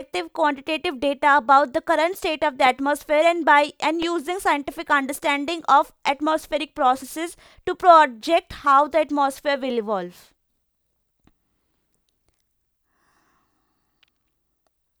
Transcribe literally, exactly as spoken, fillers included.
quantitative data about the current state of the atmosphere and by and using scientific understanding of atmospheric processes to project how the atmosphere will evolve.